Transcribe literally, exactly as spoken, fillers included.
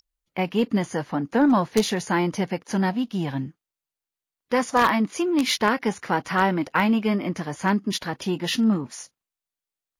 Ergebnisse von Thermo Fisher Scientific zu navigieren. Das war ein ziemlich starkes Quartal mit einigen interessanten strategischen Moves.